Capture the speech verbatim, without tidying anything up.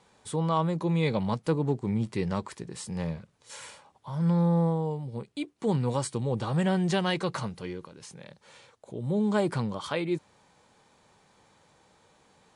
そんなアメコミ映画全く僕見てなくてですね、あのー、もう一本逃すともうダメなんじゃないか感というかですね、こう門外感が入り